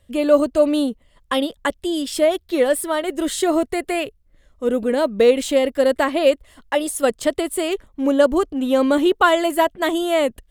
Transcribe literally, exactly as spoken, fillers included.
गेलो होतो मी आणि अतिशय किळसवाणे दृश्य होते ते. रुग्ण बेड शेअर करत आहेत आणि स्वच्छतेचे मूलभूत नियमही पाळले जात नाहीयेत.